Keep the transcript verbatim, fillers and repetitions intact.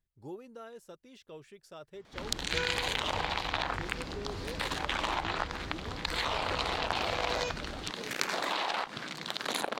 ગોવિંદાએ સતીશ કૌશિક સાથે ચૌદ